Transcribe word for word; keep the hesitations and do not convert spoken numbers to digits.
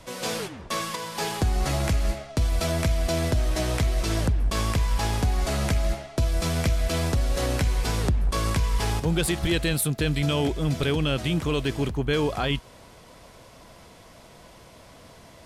Bun găsit, prieteni! Suntem din nou împreună dincolo de curcubeu aici